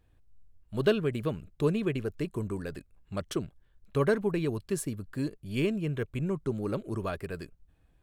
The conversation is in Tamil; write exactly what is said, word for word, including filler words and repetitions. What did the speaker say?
முதல் வடிவம் தொனி வடிவத்தைக் கொண்டுள்ளது மற்றும் தொடர்புடைய ஒத்திசைவுக்கு ஏன் என்ற பின்னொட்டு மூலம் உருவாகிறது.